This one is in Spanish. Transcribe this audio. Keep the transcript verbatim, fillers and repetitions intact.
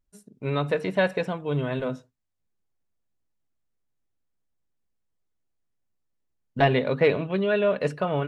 No sé si sabes qué son buñuelos. Dale, ok, un buñuelo es como